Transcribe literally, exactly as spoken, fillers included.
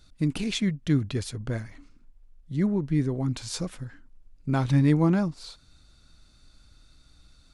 In case you do disobey, you will be the one to suffer, not anyone else.